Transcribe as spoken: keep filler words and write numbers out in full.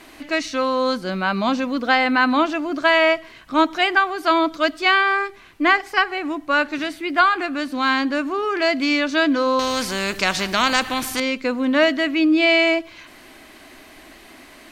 quelque chose. Maman, je voudrais, maman, je voudrais rentrer dans vos entretiens. Ne savez-vous pas que je suis dans le besoin de vous le dire, je n'ose, car j'ai dans la pensée que vous ne deviniez